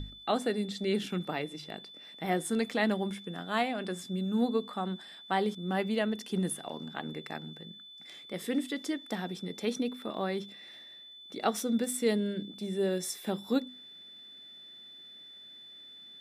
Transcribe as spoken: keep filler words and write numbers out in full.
außer den Schnee schon bei sich hat. Daher ist so eine kleine Rumspinnerei und das ist mir nur gekommen, weil ich mal wieder mit Kindesaugen rangegangen bin. Der fünfte Tipp, da habe ich eine Technik für euch, die auch so ein bisschen dieses verrückte